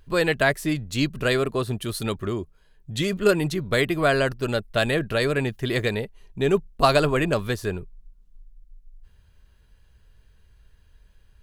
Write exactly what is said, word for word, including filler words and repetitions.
పోయిన taxi jeep driver కోసం చూస్తున్నప్పుడు, జీప్లో నుంచి బయటికి వేళ్ళాడుతున్న తనే డ్రైవరని తెలియగానే నేను పగలబడి నవ్వేశాను.